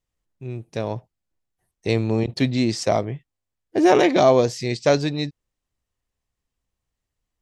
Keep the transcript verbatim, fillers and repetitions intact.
Então, tem muito disso, sabe? Mas é legal, assim, os Estados Unidos.